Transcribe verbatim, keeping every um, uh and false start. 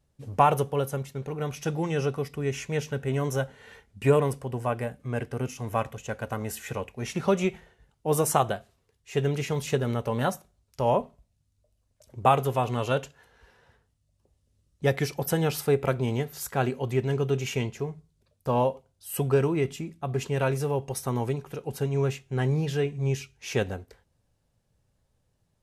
Bardzo polecam Ci ten program, szczególnie, że kosztuje śmieszne pieniądze, biorąc pod uwagę merytoryczną wartość, jaka tam jest w środku. Jeśli chodzi o zasadę siedemdziesiąt siedem natomiast, to bardzo ważna rzecz, jak już oceniasz swoje pragnienie w skali od jednego do dziesięciu, to sugeruję Ci, abyś nie realizował postanowień, które oceniłeś na niżej niż siedem.